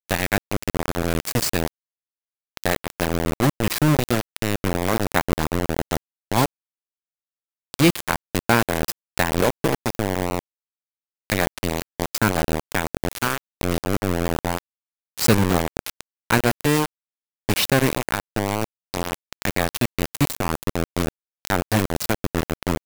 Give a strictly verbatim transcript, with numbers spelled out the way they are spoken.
در حقیقت اینترنال در زمان نشون میداد که عنوان قهرمان ما یک هفته بعد از دریافت اون اگر که محسن و دریافت باشن امیدوار عنوان در سلولار باشن. البته بیشتر این افراد اگرچه که سی ساعت روزی کمتر نسبت به